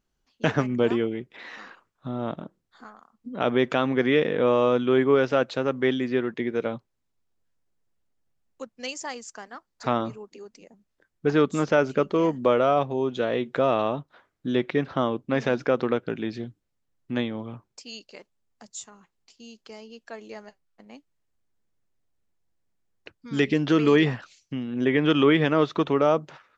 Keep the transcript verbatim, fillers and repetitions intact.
ये बन गया। बड़ी हो गई। हाँ। हाँ। अब एक काम करिए, अ, लोई को ऐसा अच्छा सा बेल लीजिए रोटी की तरह। उतने ही साइज का ना जितनी हाँ, रोटी होती है? वैसे उतना अच्छा साइज का ठीक तो है। बड़ा हो जाएगा, लेकिन हाँ उतना ही साइज हम्म। का थोड़ा कर लीजिए, नहीं होगा। ठीक है। अच्छा ठीक है, ये कर लिया मैंने। हम्म। लेकिन जो बेल लोई है, लिया। हम्म लेकिन जो लोई है ना उसको थोड़ा आप